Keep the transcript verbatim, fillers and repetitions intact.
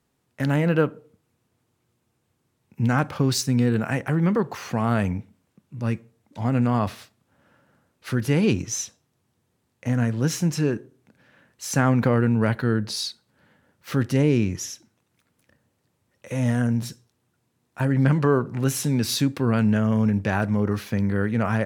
And I ended up not posting it. And I, I remember crying like on and off for days. And I listened to Soundgarden records for days. And I remember listening to Super Unknown and Bad Motor Finger. You know, I,